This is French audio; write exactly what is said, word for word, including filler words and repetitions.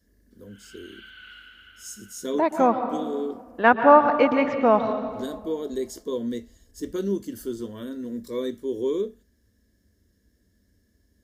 Donc ça occupe... D'accord. L'import et de l'export. L'import et de l'export, mais c'est pas nous qui le faisons, hein. Nous, on travaille pour eux.